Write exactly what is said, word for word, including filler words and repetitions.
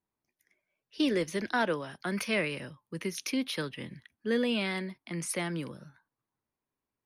He lives in Ottawa, Ontario with his two children, Lilianne and Samuel.